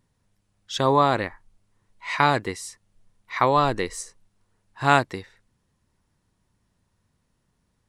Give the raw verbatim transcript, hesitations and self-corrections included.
شوارع، حادث، حوادث، هاتف.